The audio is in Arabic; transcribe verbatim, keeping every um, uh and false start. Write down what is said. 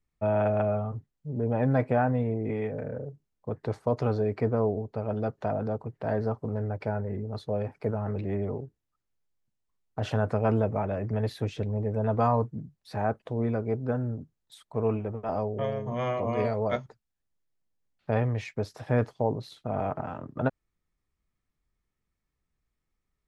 آه، بما انك يعني آه، كنت في فترة زي كده وتغلبت على ده، كنت عايز اخد منك يعني نصايح كده اعمل ايه و- عشان اتغلب على ادمان السوشيال ميديا ده. انا بقعد ساعات طويلة جدا سكرول بقى اه وتضييع اه اه وقت، فاهم؟ مش بستفاد خالص. فانا